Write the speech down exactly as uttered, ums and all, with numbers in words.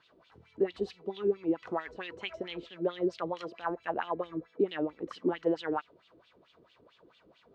They're just blowing me apart, so it takes an Nation of Millions to hold us back. That album, you know, it's my desert.